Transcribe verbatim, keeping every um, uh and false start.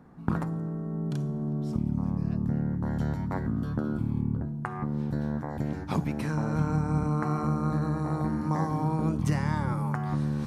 Something like that. Hope you come on down.